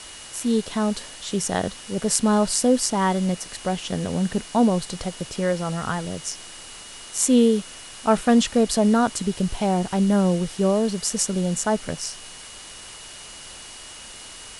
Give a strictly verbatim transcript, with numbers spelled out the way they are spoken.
"See, Count," she said, with a smile so sad in its expression that one could almost detect the tears on her eyelids. "See, our French grapes are not to be compared, I know, with yours of Sicily and Cyprus."